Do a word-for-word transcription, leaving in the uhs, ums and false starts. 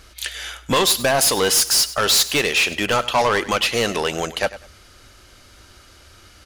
Most basilisks are skittish and do not tolerate much handling when kept